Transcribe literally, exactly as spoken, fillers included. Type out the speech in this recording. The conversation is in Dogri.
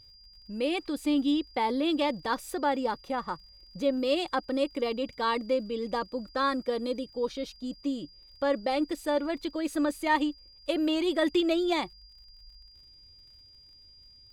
में तुसें गी पैह्लें गै दस बारी आखेआ हा जे में अपने क्रैडिट कार्ड दे बिल दा भुगतान करने दी कोशश कीती पर बैंक सर्वर च कोई समस्या ही। एह् मेरी गलती नेईं ऐ!